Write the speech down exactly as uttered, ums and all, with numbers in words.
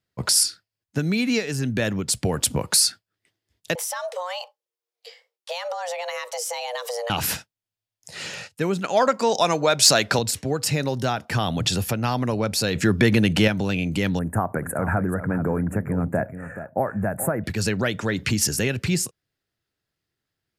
books. The media is in bed with sports books. At some point, gamblers are going to have to say enough is enough. There was an article on a website called sports handle dot com, which is a phenomenal website. If you're big into gambling and gambling topics, I would highly recommend going and checking out that, or that site because they write great pieces. They had a piece